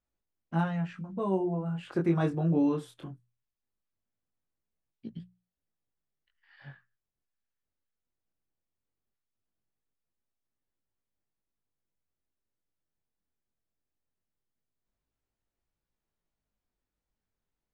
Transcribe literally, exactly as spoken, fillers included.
Ai, acho uma boa. Acho que você tem mais bom gosto.